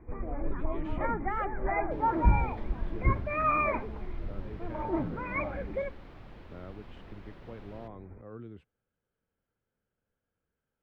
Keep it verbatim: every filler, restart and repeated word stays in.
which can get quite long. Earlier this